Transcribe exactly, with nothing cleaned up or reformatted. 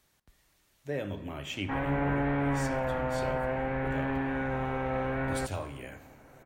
"They are not my sheep anymore," he said to himself without nostalgia.